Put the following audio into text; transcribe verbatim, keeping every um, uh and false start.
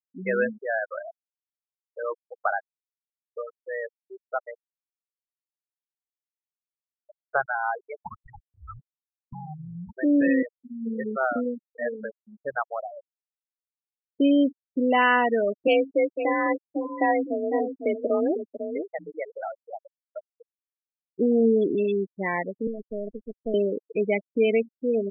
quedó en silla de ruedas, quedó como para aquí. Entonces, justamente, están a alguien porque se enamora de él. Sí, claro, que es esta chica de Petrones, y, y claro, sí, me acuerdo que ella quiere que él